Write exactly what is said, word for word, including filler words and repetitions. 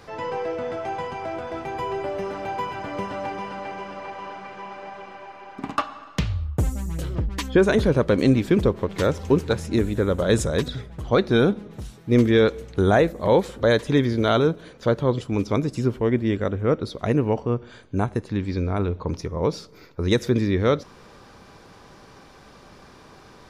Schön, dass ihr eingeschaltet habt beim Indie Film Talk Podcast und dass ihr wieder dabei seid. Heute nehmen wir live auf bei der Televisionale zwanzig fünfundzwanzig. Diese Folge, die ihr gerade hört, ist so eine Woche nach der Televisionale kommt sie raus. Also jetzt, wenn ihr sie hört.